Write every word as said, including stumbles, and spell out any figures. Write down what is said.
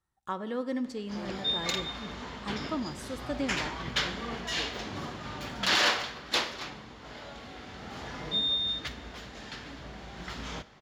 അവലോകനം ചെയ്യുന്നു എന്ന കാര്യം അല്പം അസ്വസ്ഥതയുണ്ടാക്കി.